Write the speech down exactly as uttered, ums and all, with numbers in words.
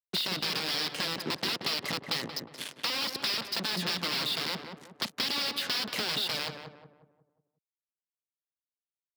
issued by Americans without their consent. In response to these revelations, the Federal Trade Commission